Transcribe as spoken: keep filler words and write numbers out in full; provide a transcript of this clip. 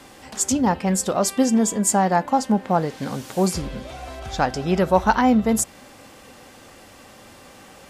Stina kennst du aus Business Insider, Cosmopolitan und Pro sieben. Schalte jede Woche ein, wenn